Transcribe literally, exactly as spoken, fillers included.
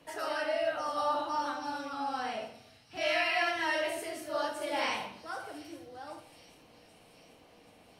Toru o Hongonoi. Here are your notices for today. Welcome to Well.